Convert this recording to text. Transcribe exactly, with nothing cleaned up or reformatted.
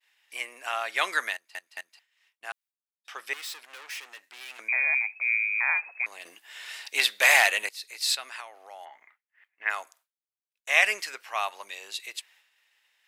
in uh, younger men tend to. Now, pervasive notion that being a man is bad and it's it's somehow wrong. Now, adding to the problem is it's